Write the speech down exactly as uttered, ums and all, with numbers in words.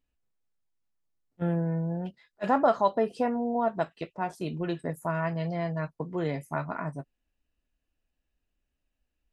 อืมแต่ถ้าเกิดเขาไปเข้มงวดแบบเก็บภาษีบุหรี่ไฟฟ้าเนี่ยในอนาคตบุหรี่ไฟฟ้าก็อาจจะ